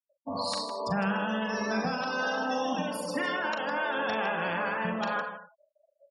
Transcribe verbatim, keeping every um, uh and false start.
Time, oh, this time,